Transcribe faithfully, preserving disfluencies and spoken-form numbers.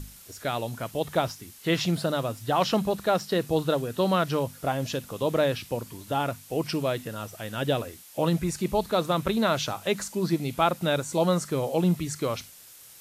Skalomka podcasty. Teším sa na vás v ďalšom podcaste, pozdravuje Tomáčo, prajem všetko dobré, športu zdar, počúvajte nás aj naďalej. Olympijský podcast vám prináša exkluzívny partner Slovenského olympijského športu.